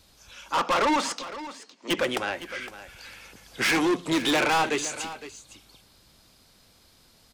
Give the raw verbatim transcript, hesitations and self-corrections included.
А по-русски не понимаешь. Живут не для радости,